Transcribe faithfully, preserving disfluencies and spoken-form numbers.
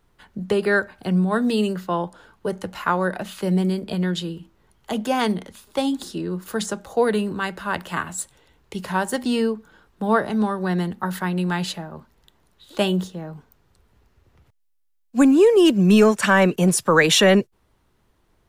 bigger and more meaningful with the power of feminine energy. Again, thank you for supporting my podcast. Because of you, more and more women are finding my show. Thank you. When you need mealtime inspiration,